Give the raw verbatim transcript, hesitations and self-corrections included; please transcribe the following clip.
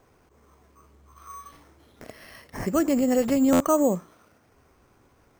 Сегодня день рождения у кого?